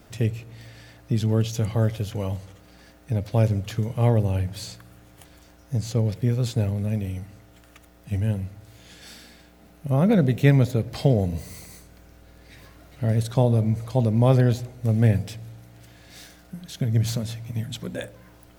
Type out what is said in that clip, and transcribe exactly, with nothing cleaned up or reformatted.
take these words to heart as well and apply them to our lives. And so be with us now in thy name. Amen. Well, I'm going to begin with a poem. All right, it's called a, called A Mother's Lament. I'm just going to give me some second here. Just put that